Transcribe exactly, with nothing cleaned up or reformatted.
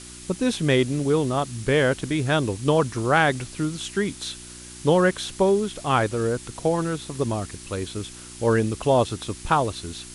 But this maiden will not bear to be handled, nor dragged through the streets, nor exposed either at the corners of the marketplaces, or in the closets of palaces.